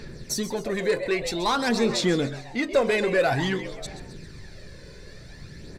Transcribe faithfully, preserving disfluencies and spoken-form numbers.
Sim, contra o River Plate lá na Argentina e também no Beira-Rio.